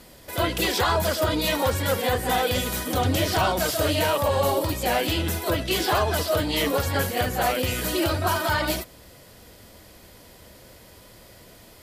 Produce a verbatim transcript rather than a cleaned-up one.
Толькі жалко, што не моцна звязалі, но не жалко, што яго ўцялі. Толькі жалко, што не моцна звязалі, ён паганец.